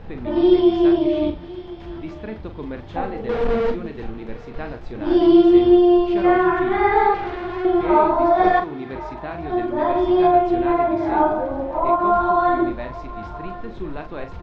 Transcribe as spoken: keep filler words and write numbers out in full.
femminile di Sunny Chic, distretto commerciale della sezione dell'Università Nazionale di Seul, Sharozu Jin, che è il distretto universitario dell'Università Nazionale di Seul e Konkuk University Street sul lato est.